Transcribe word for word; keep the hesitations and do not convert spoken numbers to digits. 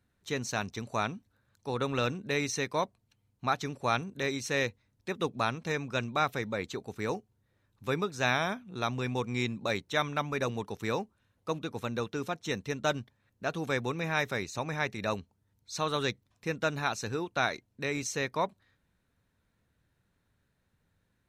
Trên sàn chứng khoán, cổ đông lớn đê i xê Corp, mã chứng khoán đê i xê tiếp tục bán thêm gần ba phẩy bảy triệu cổ phiếu. Với mức giá là mười một nghìn bảy trăm năm mươi đồng một cổ phiếu, Công ty cổ phần đầu tư phát triển Thiên Tân đã thu về bốn mươi hai phẩy sáu mươi hai tỷ đồng. Sau giao dịch, Thiên Tân hạ sở hữu tại đê i xê Corp